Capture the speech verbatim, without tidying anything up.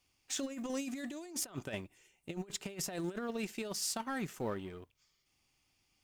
actually believe you're doing something, in which case I literally feel sorry for you.